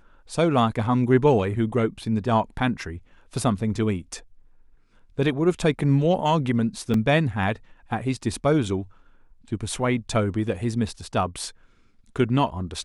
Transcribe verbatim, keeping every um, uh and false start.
so like a hungry boy who gropes in the dark pantry for something to eat, that it would have taken more arguments than Ben had at his disposal to persuade Toby that his Mister Stubbs could not understand